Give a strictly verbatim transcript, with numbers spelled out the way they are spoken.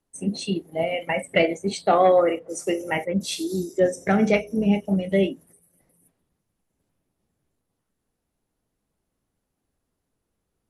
sentido, né? Mais prédios históricos, coisas mais antigas. Para onde é que tu me recomenda ir?